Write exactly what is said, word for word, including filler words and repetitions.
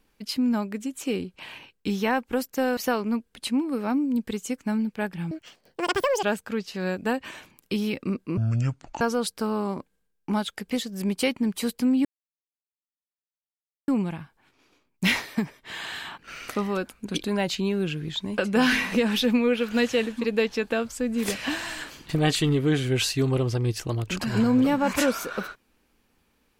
очень много детей. И я просто писала, ну почему бы вам не прийти к нам на программу? Раскручивая, да? И мне показалось, что матушка пишет с замечательным чувством юмора. Вот. Потому что иначе не выживешь, знаете? Да, я уже, мы уже в начале передачи это обсудили. Иначе не выживешь, с юмором заметила матушка. Но у меня вопрос.